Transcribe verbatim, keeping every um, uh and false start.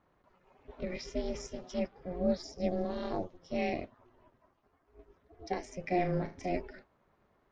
ibisigisigi ku buzima bwe byasigaye mu mateka.